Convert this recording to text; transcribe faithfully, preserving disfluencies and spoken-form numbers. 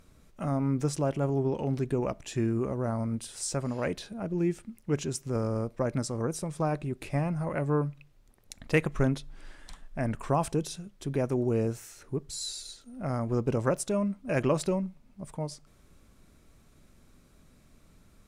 Um, this light level will only go up to around seven or eight, I believe, which is the brightness of a redstone flag. You can, however, take a print and craft it together with, whoops, uh, with a bit of redstone, uh, glowstone, of course.